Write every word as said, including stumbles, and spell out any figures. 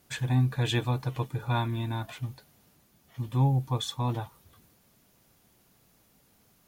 Już ręka żywota popychała mnie naprzód, w dół po schodach.